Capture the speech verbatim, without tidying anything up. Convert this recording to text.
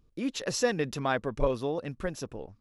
Each assented to my proposal in principle.